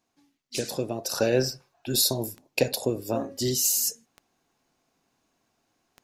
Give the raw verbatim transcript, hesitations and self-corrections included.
quatre-vingt-treize, deux cent quatre-vingt-dix.